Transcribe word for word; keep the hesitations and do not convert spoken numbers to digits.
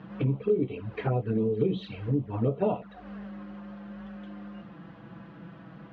including Cardinal Lucien Bonaparte.